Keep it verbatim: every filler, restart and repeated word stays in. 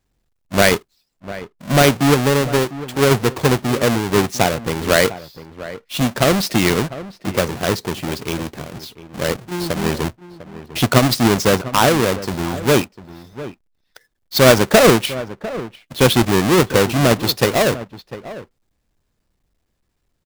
right, right, might be a little bit towards the clinically underweight side of things, right? She comes to you, because in high school she was eighty pounds, right, for some reason. She comes to you and says, I want to lose weight. So as a coach, especially if you're a newer coach, you might just take, oh,